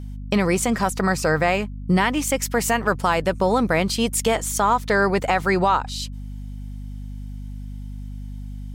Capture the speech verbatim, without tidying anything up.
In a recent customer survey, ninety-six percent replied that Boll and Branch sheets get softer with every wash.